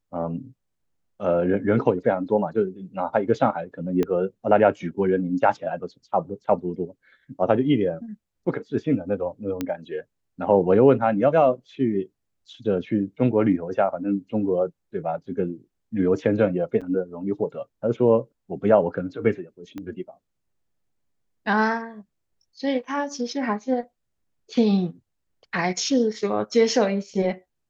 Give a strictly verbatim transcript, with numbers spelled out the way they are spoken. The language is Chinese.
嗯呃人人口也非常多嘛，就是哪怕一个上海可能也和澳大利亚举国人民加起来都是差不多差不多多，然后他就一脸不可置信的那种那种感觉。然后我又问他你要不要去试着去中国旅游一下，反正中国对吧，这个旅游签证也非常的容易获得。他就说我不要，我可能这辈子也不会去那个地方。啊，所以他其实还是挺排斥说接受一些